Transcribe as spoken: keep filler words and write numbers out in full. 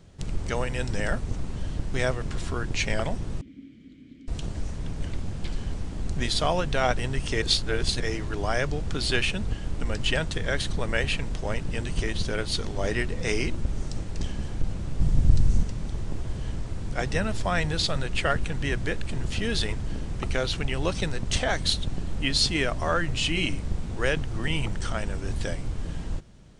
Going in there, we have a preferred channel. The solid dot indicates that it's a reliable position. The magenta exclamation point indicates that it's a lighted eight. Identifying this on the chart can be a bit confusing because when you look in the text you see a R G, red-green kind of a thing.